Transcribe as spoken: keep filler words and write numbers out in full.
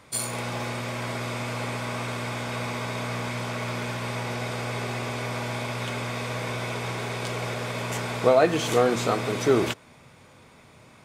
Well, I just learned something too.